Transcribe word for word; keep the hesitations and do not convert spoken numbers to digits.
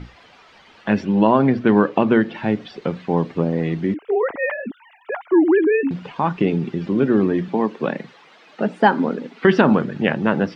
as long as there were other types of foreplay before. Talking is literally foreplay. For some women. For some women, yeah, not necessarily.